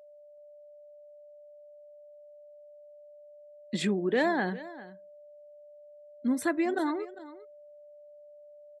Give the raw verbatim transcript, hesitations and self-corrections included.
Jura? Não sabia não.